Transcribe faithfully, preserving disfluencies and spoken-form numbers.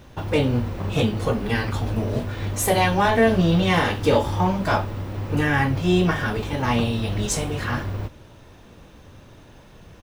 เป็นเห็นผลงานของหนูแสดงว่าเรื่องนี้เนี่ยเกี่ยวข้องกับงานที่มหาวิทยาลัยอย่างนี้ใช่ไหมคะ